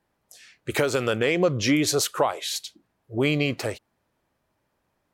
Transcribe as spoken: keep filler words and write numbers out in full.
Because in the name of Jesus Christ, we need to